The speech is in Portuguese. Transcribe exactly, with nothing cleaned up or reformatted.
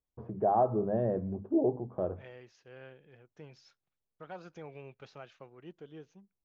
Esse gado, né? É muito louco, cara. É, isso é, é tenso. Por acaso você tem algum personagem favorito ali, assim?